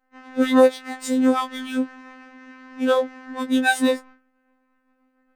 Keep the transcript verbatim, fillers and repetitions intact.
Pretty much, seen you helping you. You know, monkey business.